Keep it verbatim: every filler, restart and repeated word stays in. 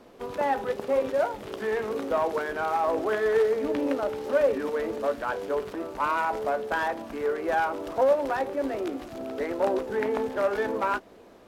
Fabricator, still going away. You mean a stray? You ain't forgot your sweet Papa Siberia. Cold like your name. Same old twinkle in my